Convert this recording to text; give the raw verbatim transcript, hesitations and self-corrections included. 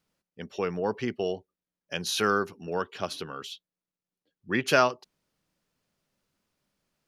employ more people, and serve more customers. Reach out